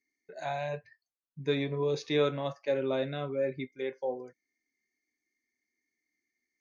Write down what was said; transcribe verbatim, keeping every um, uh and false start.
At the University of North Carolina, where he played forward.